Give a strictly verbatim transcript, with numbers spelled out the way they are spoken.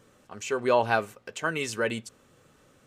I'm sure we all have attorneys ready